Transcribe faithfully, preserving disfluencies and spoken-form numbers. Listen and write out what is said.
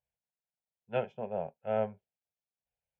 No, it's not that. Um,